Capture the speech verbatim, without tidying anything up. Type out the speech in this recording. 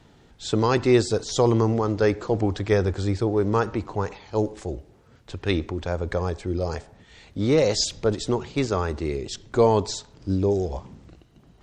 Some ideas that Solomon one day cobbled together because he thought it might be quite helpful to people to have a guide through life. Yes, but it's not his idea, it's God's law.